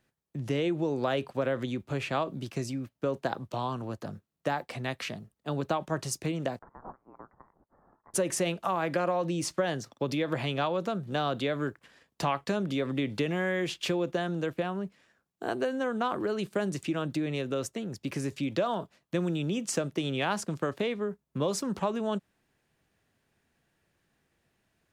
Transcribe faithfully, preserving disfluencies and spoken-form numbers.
they will like whatever you push out because you've built that bond with them, that connection. And without participating, that it's like saying, oh, I got all these friends. Well, do you ever hang out with them? No. Do you ever talk to them? Do you ever do dinners, chill with them and their family? Uh, then they're not really friends if you don't do any of those things. Because if you don't, then when you need something and you ask them for a favor, most of them probably won't